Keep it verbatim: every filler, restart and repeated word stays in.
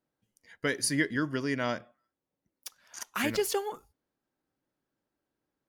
But so you're you're really not. You're I not... just don't.